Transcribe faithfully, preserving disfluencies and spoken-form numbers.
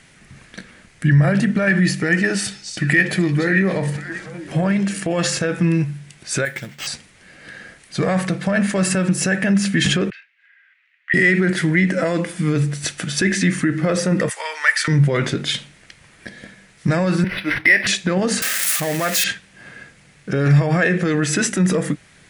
We multiply these values to get to a value of zero point four seven seconds. So after zero point four seven seconds we should be able to read out the sixty-three percent of our maximum voltage. Now since the gauge knows how much, uh, how high the resistance of a